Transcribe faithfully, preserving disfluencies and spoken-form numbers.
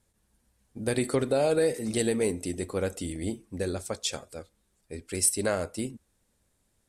Da ricordare gli elementi decorativi della facciata, ripristinati